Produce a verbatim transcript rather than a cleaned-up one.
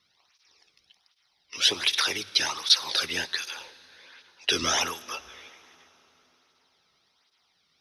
Nous sommes allés très vite car nous savons très bien que demain à l'aube,